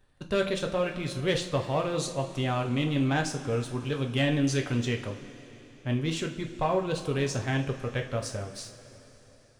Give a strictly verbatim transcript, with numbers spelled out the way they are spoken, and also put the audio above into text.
The Turkish authorities wished the horrors of the Armenian massacres would live again in Zikr and Jacob, and we should be powerless to raise a hand to protect ourselves.